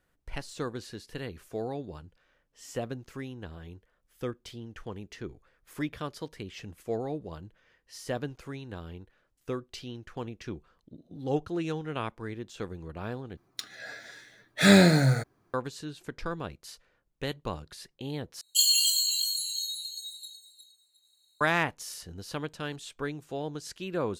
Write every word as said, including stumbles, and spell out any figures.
Pest services today, four oh one, seven three nine, one three two two. Free consultation, four oh one, seven three nine, one three two two. Locally owned and operated, serving Rhode Island. Services for termites, bed bugs, ants, rats, in the summertime, spring, fall, mosquitoes.